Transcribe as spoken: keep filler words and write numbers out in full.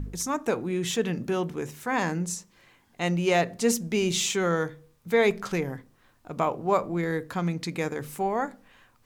It's not that we shouldn't build with friends, and yet just be sure, very clear about what we're coming together for,